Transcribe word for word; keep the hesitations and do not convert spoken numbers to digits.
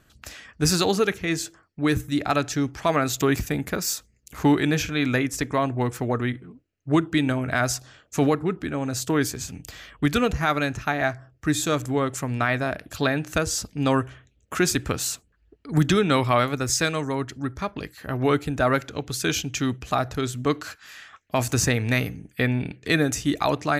This is also the case with the other two prominent Stoic thinkers, who initially laid the groundwork for what we would be known as for what would be known as Stoicism. We do not have an entire preserved work from neither Cleanthes nor Chrysippus. We do know, however, that Zeno wrote Republic, a work in direct opposition to Plato's book of the same name. In, in it, he outlined